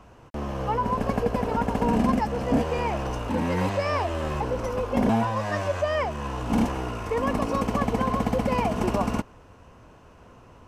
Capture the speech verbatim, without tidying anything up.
Walang ngumpet kita, di mana ngumpet aku sedikit. Sedikit. Aku sedikit. Ngumpet kita. Di mana ngumpet, di mana kita.